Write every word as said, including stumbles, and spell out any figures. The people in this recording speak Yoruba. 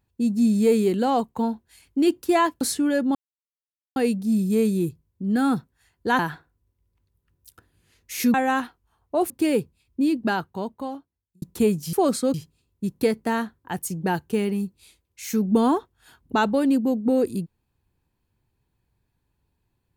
igi ìyeyè lọ́ọ̀kan ní kíá ó súré mọ́ igi ìyeyè náà lára. Ṣùgbọ́n ara ó fòkè ní ìgbà àkọ́kọ́, ìkejì fò sókè, ìkẹta àti ìgbà kẹrin. Ṣùgbọ́n pàbó ni gbogbo ìgbà